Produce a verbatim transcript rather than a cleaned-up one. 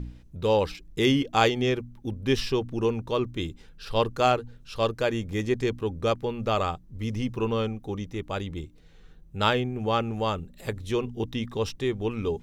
দশ এই আইনের উদ্দেশ্য পূরণকল্পে সরকার সরকারী গেজেটে প্রজ্ঞাপন দ্বারা বিধি প্রণয়ন করিতে পারিবে। নাইন ওয়ান ওয়ান একজন অতি কষ্টে বলল